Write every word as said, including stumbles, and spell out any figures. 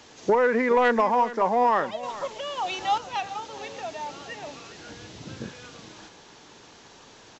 Where did he learn to honk the horn? I don't know. He knows how to roll the window down too.